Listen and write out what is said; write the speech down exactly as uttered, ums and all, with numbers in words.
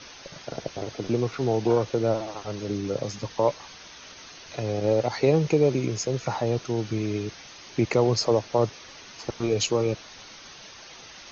أكلمك في موضوع كده عن الأصدقاء. آه، أحيانا كده الإنسان في حياته بي- بيكون صداقات سوية شوية،